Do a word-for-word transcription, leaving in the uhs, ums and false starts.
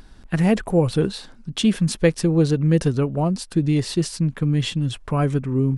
At headquarters, the chief inspector was admitted at once to the assistant commissioner's private room